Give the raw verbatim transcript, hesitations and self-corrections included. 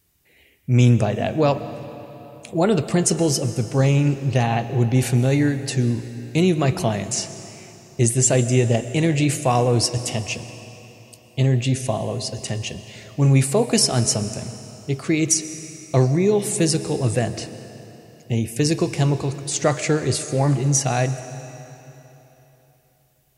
mean by that? Well, one of the principles of the brain that would be familiar to any of my clients is this idea that energy follows attention. Energy follows attention. When we focus on something, it creates a real physical event. A physical chemical structure is formed inside